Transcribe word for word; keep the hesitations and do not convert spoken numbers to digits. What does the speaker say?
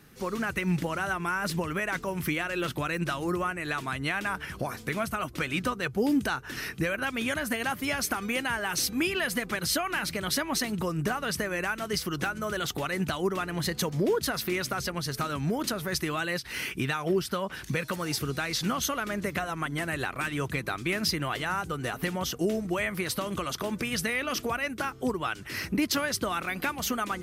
por una temporada más, volver a confiar en los cuarenta Urban en la mañana. ¡Oh, tengo hasta los pelitos de punta! De verdad, millones de gracias también a las miles de personas que nos hemos encontrado este verano disfrutando de los cuarenta Urban. Hemos hecho muchas fiestas, hemos estado en muchos festivales y da gusto ver cómo disfrutáis no solamente cada mañana en la radio, que también, sino allá donde hacemos un buen fiestón con los compis de los cuarenta Urban. Dicho esto, arrancamos una mañana